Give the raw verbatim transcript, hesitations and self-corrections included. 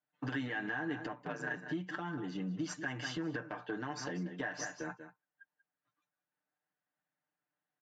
Chandriyana n'étant pas un titre, mais une distinction d'appartenance à une caste.